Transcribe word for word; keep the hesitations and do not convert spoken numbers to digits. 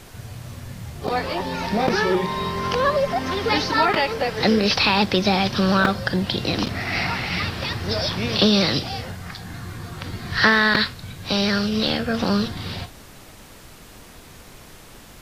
I'm just happy that I can walk again. And I am never going